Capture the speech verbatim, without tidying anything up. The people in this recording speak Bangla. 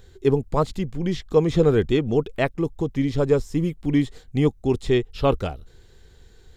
এবং পাঁচটি পুলিশ কমিশনারেটে মোট এক লক্ষ তিরিশ হাজার সিভিক পুলিশ নিয়োগ করছে সরকার